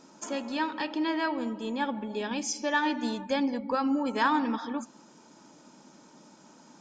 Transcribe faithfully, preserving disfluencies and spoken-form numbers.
Sagi akken ad awen-d-iniɣ belli isefra i d-yeddan deg wammud-a n Mexluf